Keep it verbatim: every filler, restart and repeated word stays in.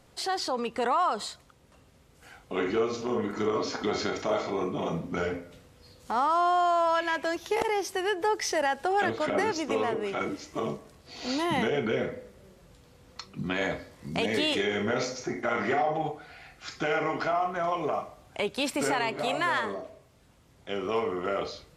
Σας ο μικρός. Ο γιος μου μικρός, είκοσι επτά χρονών, ναι. Ω, να τον χαίρεστε, δεν το ήξερα τώρα, ευχαριστώ, κοντεύει δηλαδή. Ευχαριστώ. Ναι, ναι, ναι. Ναι, ναι. Εκεί... και μέσα στην καρδιά μου φτερουγάνε όλα. Εκεί στη Σαρακίνα. Όλα. Εδώ βεβαίως.